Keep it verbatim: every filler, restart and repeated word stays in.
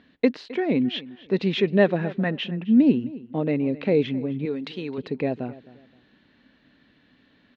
It's strange that he should never have mentioned me on any occasion when you and he were together.